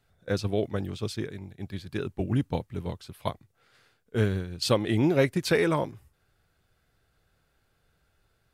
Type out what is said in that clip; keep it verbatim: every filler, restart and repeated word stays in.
Altså hvor man jo så ser en, en decideret boligboble vokse frem, øh, som ingen rigtig taler om.